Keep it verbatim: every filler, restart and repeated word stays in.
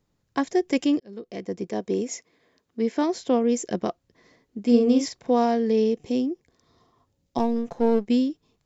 after taking a look at the database, we found stories about Denise Phua Lay Peng, Ong Koh Bee,